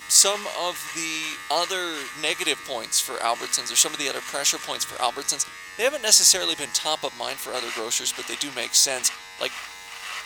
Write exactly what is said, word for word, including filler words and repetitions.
some of the other negative points for Albertsons, or some of the other pressure points for Albertsons, they haven't necessarily been top of mind for other grocers, but they do make sense. Like,